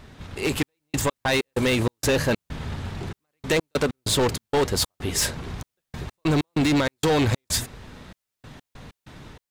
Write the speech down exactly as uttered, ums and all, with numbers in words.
Ik weet niet wat hij ermee wil zeggen, maar ik denk dat het een soort boodschap is. Van de man die mijn zoon heeft